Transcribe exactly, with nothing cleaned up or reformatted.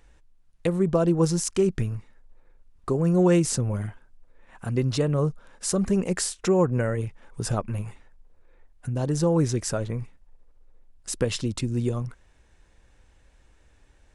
Everybody was escaping, going away somewhere, and in general, something extraordinary was happening. And that is always exciting, especially to the young.